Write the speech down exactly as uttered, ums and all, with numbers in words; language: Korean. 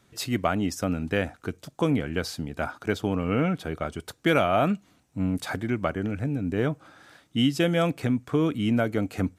예측이 많이 있었는데 그 뚜껑이 열렸습니다. 그래서 오늘 저희가 아주 특별한 음, 자리를 마련을 했는데요. 이재명 캠프, 이낙연 캠프